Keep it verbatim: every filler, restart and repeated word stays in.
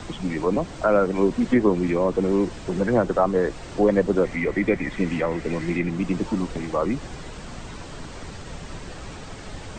ရှိတယ်ပေါ့နော်အဲ့ဒါကျွန်တော်တို့ပြီးပြည်စုံပြီးတော့ကျွန်တော်တို့ဟိုမနေ့ကတည်းကမဲ့ပွဲနဲ့ပတ်သက်ပြီးတော့ဒီတက်ဒီအဆင့်ပြီးအောင်ကျွန်တော်မီဒီမီတင်တစ်ခုလုပ်နေပါပြီ